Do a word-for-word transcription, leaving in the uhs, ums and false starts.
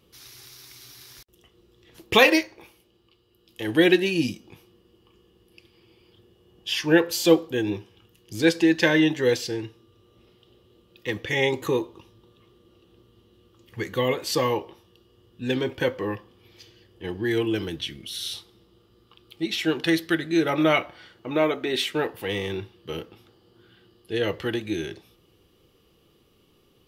Plated and ready to eat. Shrimp soaked in zesty Italian dressing and pan cooked with garlic salt, lemon pepper, and real lemon juice. These shrimp taste pretty good. I'm not I'm not a big shrimp fan, but they are pretty good.